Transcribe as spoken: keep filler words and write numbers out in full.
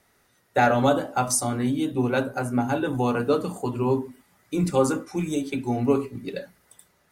درآمد افسانه‌ای دولت از محل واردات خودرو این تازه پولیه که گمرک میگیره.